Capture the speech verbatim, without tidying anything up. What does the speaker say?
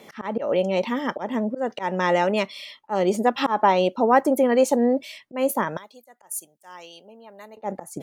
คะเดี๋ยวยังไงถ้าหากว่าทางผู้จัดการมาแล้วเนี่ยเอ่อดิฉันจะพาไปเพราะว่าจริงๆแล้วดิฉันไม่สามารถที่จะตัดสินใจไม่มีอำนาจในการตัดสิน